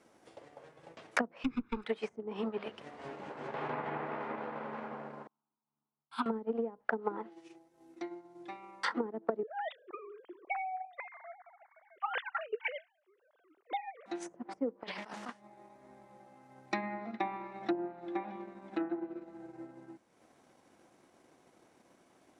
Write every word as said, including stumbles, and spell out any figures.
कभी भी पिंटू जी से नहीं मिलेगी। हमारे लिए आपका मान, हमारा परिवार सबसे ऊपर है पापा।